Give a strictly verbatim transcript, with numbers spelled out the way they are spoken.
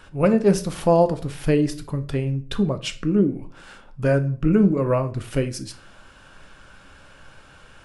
When it is the fault of the face to contain too much blue, then blue around the face is